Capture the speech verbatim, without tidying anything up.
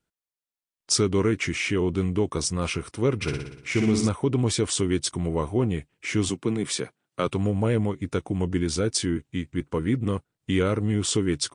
Це, до речі, ще один доказ наших тверджень, що ми знаходимося в совєтському вагоні, що зупинився, а тому маємо і таку мобілізацію, і, відповідно, і армію совєтську.